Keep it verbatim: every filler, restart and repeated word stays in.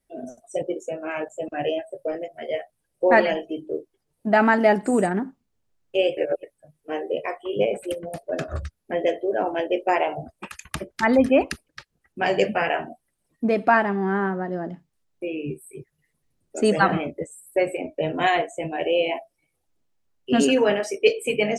sentirse mal, se marean, se pueden desmayar por vale. la altitud. Da mal de altura, ¿no? Es correcto. Mal de, aquí le decimos, bueno, mal de altura o mal de páramo. ¿Mal de qué? Mal de páramo. De páramo, ah, vale, vale. Sí, sí. Entonces, sí, la gente se siente mal, se marea. Y no sé. bueno, si, si tienes